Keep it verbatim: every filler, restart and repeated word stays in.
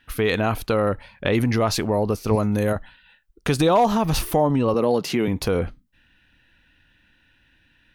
and after uh, even Jurassic World I throw in there, because they all have a formula they're all adhering to.